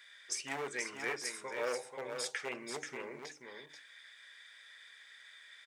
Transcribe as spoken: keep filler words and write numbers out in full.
using this for our on-screen movement.